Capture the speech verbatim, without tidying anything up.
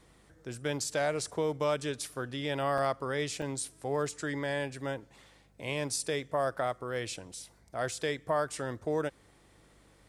There's been status quo budgets for D N R operations, forestry management, and state park operations. Our state parks are important.